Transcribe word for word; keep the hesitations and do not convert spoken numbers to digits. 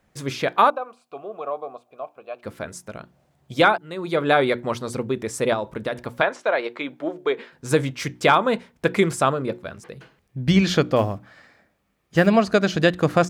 Звище Адамс, тому ми робимо спін-офф про дядька Фенстера. Я не уявляю, як можна зробити серіал про дядька Фенстера, який був би за відчуттями таким самим, як Венздей. Більше того, я не можу сказати, що дядько